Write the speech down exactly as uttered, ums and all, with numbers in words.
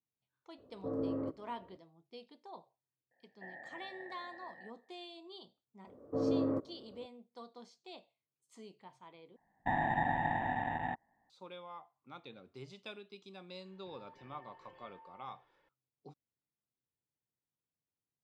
ポイって持っていく、ドラッグで持っていくと、えっとね、カレンダーの予定になる。新規イベントとして追加される。それはなんていうんだろう、デジタル的な面倒な手間がかかるから